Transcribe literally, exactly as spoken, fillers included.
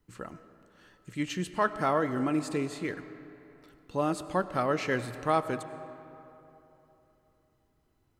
from. If you choose Park Power, your money stays here. Plus, Park Power shares its profits